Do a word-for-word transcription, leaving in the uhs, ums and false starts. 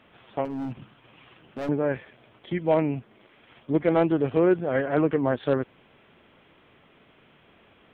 Um, as long as I keep on looking under the hood, I, I look at my service